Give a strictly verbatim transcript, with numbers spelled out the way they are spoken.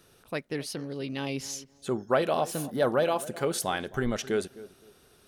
Like there's some really nice. So right off, yeah, right off the coastline, it pretty much goes